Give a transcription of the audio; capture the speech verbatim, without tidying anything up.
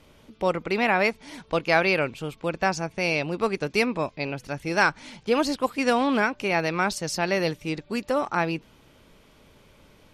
por primera vez porque abrieron sus puertas hace muy poquito tiempo en nuestra ciudad. Y hemos escogido una que además se sale del circuito habitual